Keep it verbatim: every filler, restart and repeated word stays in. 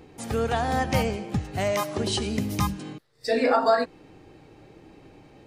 चलिए अब बारी